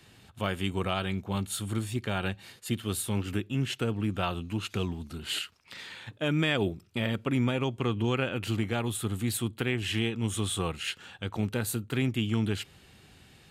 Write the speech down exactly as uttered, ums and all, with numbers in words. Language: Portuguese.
Vai vigorar enquanto se verificarem situações de instabilidade dos taludes. A Mel é a primeira operadora a desligar o serviço três G nos Açores. Acontece a trinta e um de